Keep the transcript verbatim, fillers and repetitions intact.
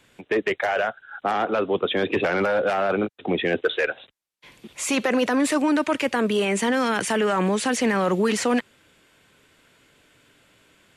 de, de cara a las votaciones que se van a dar en las comisiones terceras. Sí, permítame un segundo porque también saludamos al senador Wilson